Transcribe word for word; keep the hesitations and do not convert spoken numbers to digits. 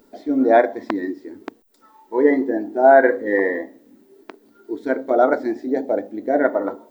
de arte y ciencia. Voy a intentar eh, usar palabras sencillas para explicarla para las